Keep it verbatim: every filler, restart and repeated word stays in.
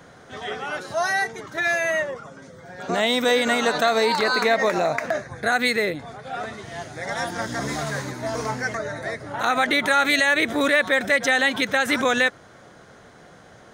नहीं भाई नहीं लगता भाई, जीत गया भोला ट्राफी दे। आ वड्डी ट्राफी लै भी पूरे पिंड ते चैलेंज किया सी भोले।